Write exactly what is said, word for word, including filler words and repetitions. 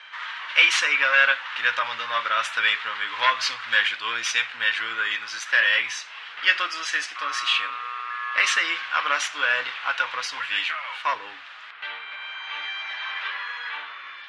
É isso aí, galera. Queria estar mandando um abraço também pro meu amigo Robson, que me ajudou e sempre me ajuda aí nos easter eggs. E a todos vocês que estão assistindo. É isso aí, abraço do L, até o próximo vídeo. Falou!